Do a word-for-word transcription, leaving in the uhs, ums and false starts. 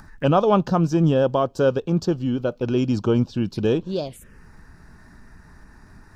Another one comes in here about uh, the interview that the lady's going through today. Yes.